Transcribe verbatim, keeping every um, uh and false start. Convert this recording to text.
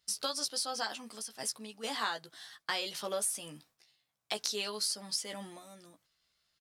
todas as pessoas acham que você faz comigo errado. Aí ele falou assim, é que eu sou um ser humano